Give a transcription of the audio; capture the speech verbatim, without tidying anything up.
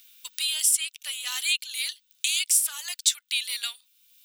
UPSC के तैयारी के लेल एक सालक छुट्टी लेलहुँ।